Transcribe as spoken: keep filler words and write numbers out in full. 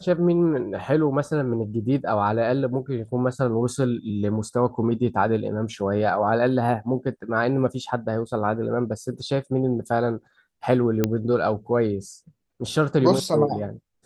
شايف مين من حلو مثلا من الجديد، او على الاقل ممكن يكون مثلا وصل لمستوى كوميديا عادل امام شويه، او على الاقل ها ممكن ت- مع ان ما فيش حد هيوصل لعادل امام، بس انت شايف مين اللي فعلا حلو اليومين دول او كويس؟ مش شرط اليومين بص دول انا يعني.